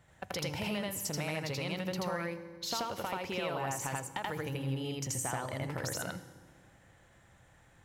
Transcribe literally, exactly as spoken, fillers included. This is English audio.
accepting payments to managing inventory, Shopify P O S has everything you need to sell in person.